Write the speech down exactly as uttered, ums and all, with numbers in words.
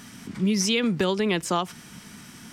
museum building itself